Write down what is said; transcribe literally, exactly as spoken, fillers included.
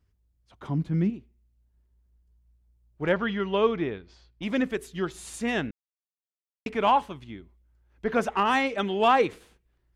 So come to me. Whatever your load is, even if it's your sin, take it off of you. Because I am life.